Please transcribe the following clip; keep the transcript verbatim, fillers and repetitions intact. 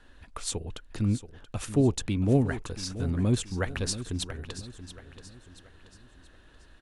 sort can afford to be more reckless than the most reckless of conspirators.